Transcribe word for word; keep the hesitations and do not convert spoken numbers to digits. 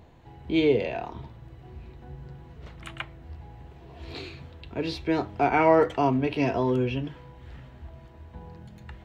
Yeah. I just spent an hour um, making an illusion.